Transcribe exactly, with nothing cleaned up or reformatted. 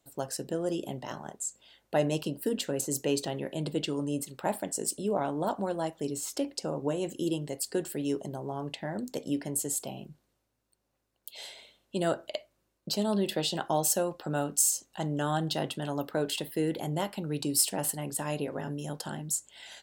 flexibility and balance. By making food choices based on your individual needs and preferences, you are a lot more likely to stick to a way of eating that's good for you in the long term that you can sustain. You know, gentle nutrition also promotes a non-judgmental approach to food, and that can reduce stress and anxiety around meal times.